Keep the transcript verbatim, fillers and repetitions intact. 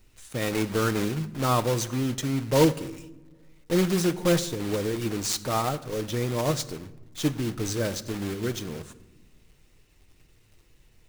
Fanny Burney novels grew too bulky, and it is a question whether even Scott or Jane Austen should be possessed in the original.